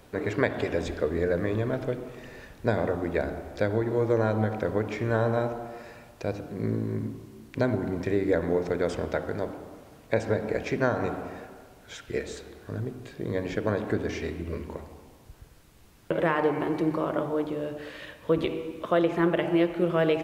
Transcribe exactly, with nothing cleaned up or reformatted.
És megkérdezik a véleményemet, hogy ne haragudjál, te hogy oldanád meg, te hogy csinálnád. Tehát mm, nem úgy, mint régen volt, hogy azt mondták, hogy na, ezt meg kell csinálni, és kész. Hanem itt igenis van egy közösségi munka. Rádöbbentünk arra, hogy, hogy hajléktalan emberek nélkül hajléktalan